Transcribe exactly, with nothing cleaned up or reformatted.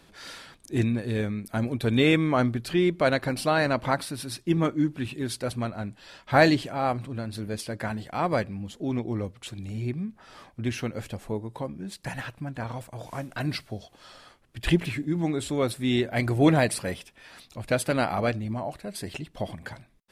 in ähm, einem Unternehmen, einem Betrieb, bei einer Kanzlei, einer Praxis es immer üblich ist, dass man an Heiligabend und an Silvester gar nicht arbeiten muss, ohne Urlaub zu nehmen und dies schon öfter vorgekommen ist, dann hat man darauf auch einen Anspruch. Betriebliche Übung ist sowas wie ein Gewohnheitsrecht, auf das dann der Arbeitnehmer auch tatsächlich pochen kann.